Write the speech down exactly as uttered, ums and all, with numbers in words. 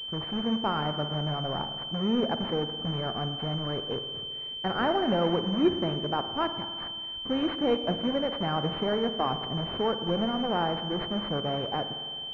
for Season five of Women on the Rocks. New episodes premiere on January eighth. And I want to know what you think about the podcast. Please take a few minutes now to share your thoughts in a short Women on the Rise listener survey at